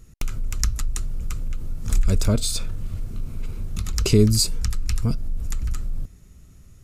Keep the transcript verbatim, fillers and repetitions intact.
I touched kids. What?